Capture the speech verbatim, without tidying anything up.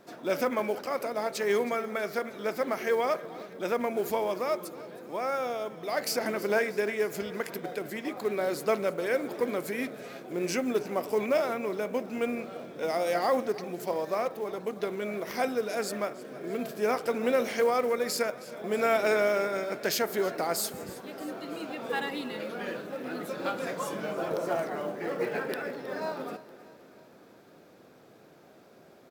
لثم مقاطعة حتى شيء، هما لثم حوار، لثم مفاوضات. وبالعكس احنا في الهيئة الإدارية في المكتب التنفيذي كنا اصدرنا بيان قلنا فيه من جملة ما قلنا انه لابد من عودة المفاوضات ولابد من حل الأزمة من انطلاق من الحوار وليس من التشفي والتعسف. لكن التلميذ يبقى رهينة.